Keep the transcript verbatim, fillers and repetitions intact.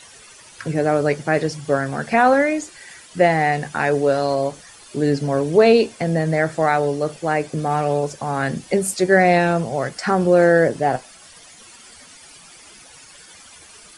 because I was like, if I just burn more calories, then I will lose more weight, and then therefore I will look like the models on Instagram or Tumblr that